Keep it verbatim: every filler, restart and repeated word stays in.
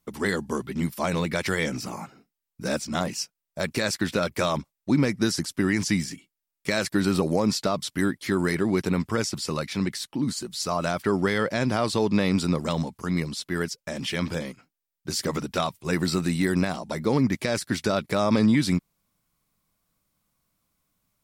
of rare bourbon you finally got your hands on. That's nice. At Caskers dot com, we make this experience easy. Caskers is a one-stop spirit curator with an impressive selection of exclusive, sought-after, rare, and household names in the realm of premium spirits and champagne. Discover the top flavors of the year now by going to Caskers dot com and using